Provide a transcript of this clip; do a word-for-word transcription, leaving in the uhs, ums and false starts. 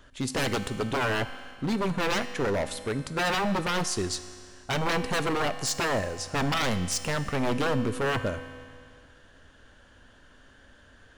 She staggered to the door, leaving her actual offspring to their own devices, and went heavily up the stairs, her mind scampering again before her.